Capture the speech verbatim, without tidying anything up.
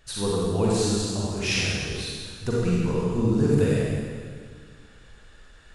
were the voices of the shadows, the people who lived there.